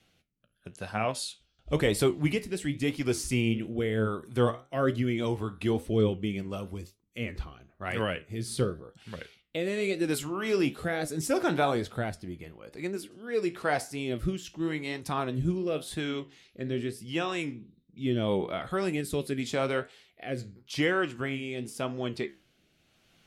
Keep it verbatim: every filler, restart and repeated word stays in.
at the house. Okay, so we get to this ridiculous scene where they're arguing over Guilfoyle being in love with Anton, right? Right. His server. Right. And then they get to this really crass, and Silicon Valley is crass to begin with. Again, this really crass scene of who's screwing Anton and who loves who, and they're just yelling, you know, uh, hurling insults at each other as Jared's bringing in someone to